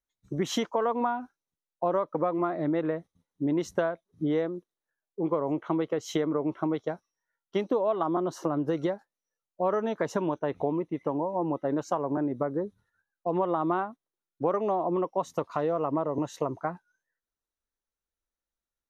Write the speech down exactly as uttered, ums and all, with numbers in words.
bisi kolongma oro kwbangma M L A minister E M ungko rong thangbaika C M rong thangbaika kintu o lama no salamjakya oroni kaisa motai committee tongo o motai no salongnani bagui omo lama borong no omo kosto khayo lama rok no salamka